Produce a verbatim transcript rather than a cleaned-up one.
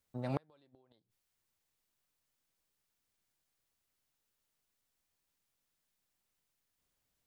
ยังไม่บริบูรณ์อีก